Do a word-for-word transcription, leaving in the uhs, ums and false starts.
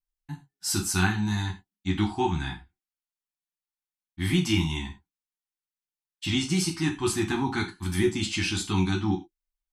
социальное и духовное. Введение. Через десять лет после того, как в две тысячи шестом году